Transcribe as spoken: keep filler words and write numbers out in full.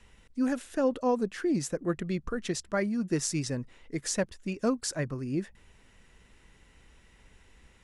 You have felled all the trees that were to be purchased by you this season, except the oaks, I believe.